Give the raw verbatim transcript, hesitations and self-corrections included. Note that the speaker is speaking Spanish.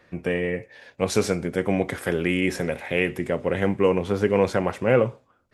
Te- no sé, sentirte como que feliz, energética. Por ejemplo, no sé si conoce a Marshmello.